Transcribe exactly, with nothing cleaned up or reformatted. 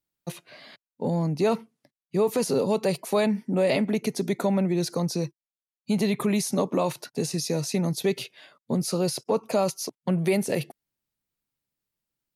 Und ja, ich hoffe, es hat euch gefallen, neue Einblicke zu bekommen, wie das Ganze hinter die Kulissen abläuft. Das ist ja Sinn und Zweck unseres Podcasts. Und wenn es euch